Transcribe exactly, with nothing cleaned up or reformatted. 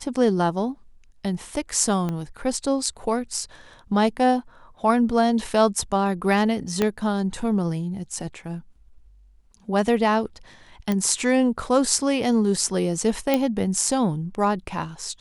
relatively level and thick sown with crystals, quartz, mica, hornblende, feldspar, granite, zircon, tourmaline, et cetera. Weathered out and strewn closely and loosely as if they had been sown broadcast.